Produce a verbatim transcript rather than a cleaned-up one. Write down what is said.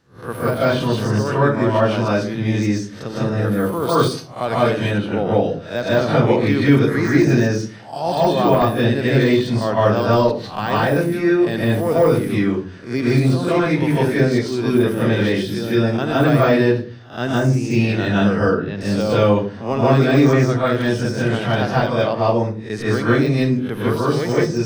professionals from historically marginalized communities to lend their first product management role. That's kind of what we do, but the reason is, all too often, innovations are developed by the few and for the few, leaving so many people feeling excluded from innovations, feeling uninvited, unseen, and unheard. And so, one of the many ways the Product Management Center is trying to tackle that problem is bringing in diverse voices